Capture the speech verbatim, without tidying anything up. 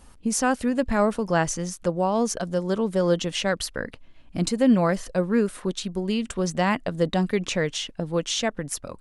He saw through the powerful glasses the walls of the little village of Sharpsburg, and to the north a roof which he believed was that of the Dunkard church of which Shepard spoke.